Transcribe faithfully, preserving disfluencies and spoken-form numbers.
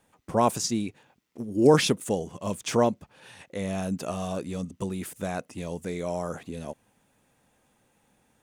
prophecy worshipful of Trump and, uh, you know, the belief that, you know, they are, you know,